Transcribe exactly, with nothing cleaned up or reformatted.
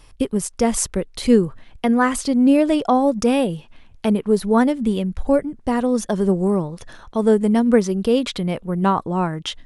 It was desperate too, and lasted nearly all day, and it was one of the important battles of the world, although the numbers engaged in it were not large.